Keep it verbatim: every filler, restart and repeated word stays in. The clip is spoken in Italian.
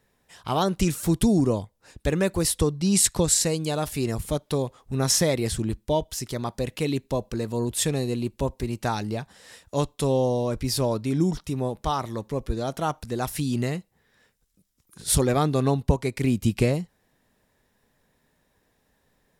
Avanti il futuro. Per me questo disco segna la fine. Ho fatto una serie sull'hip hop, si chiama Perché l'hip hop, l'evoluzione dell'hip hop in Italia, otto episodi. L'ultimo parlo proprio della trap, della fine, sollevando non poche critiche.